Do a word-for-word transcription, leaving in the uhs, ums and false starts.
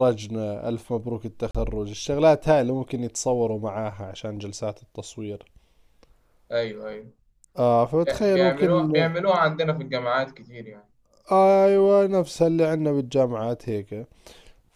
تخرجنا، ألف مبروك التخرج، الشغلات هاي اللي ممكن يتصوروا معاها عشان جلسات التصوير. ايوه ايوه، اه فبتخيل بيعملوها ممكن. بيعملوها عندنا في الجامعات كتير يعني. ايوه نفس اللي عندنا بالجامعات هيك.